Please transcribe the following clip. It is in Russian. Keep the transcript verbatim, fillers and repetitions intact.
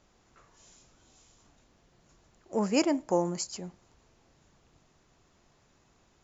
уверен полностью